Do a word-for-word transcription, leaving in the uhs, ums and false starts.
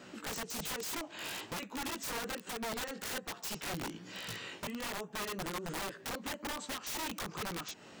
que cette situation découlait de ce modèle familial très particulier. L'Union européenne veut ouvrir complètement ce marché, y compris le marché